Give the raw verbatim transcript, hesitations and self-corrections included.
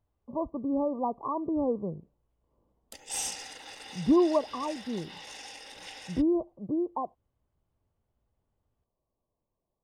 You're supposed to behave like I'm behaving. Do what I do. Be, be at